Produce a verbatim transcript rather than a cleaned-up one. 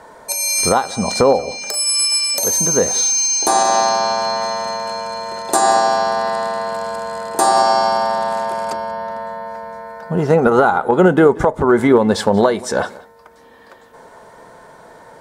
That's not all. Listen to this. What do you think of that? We're going to do a proper review on this one later.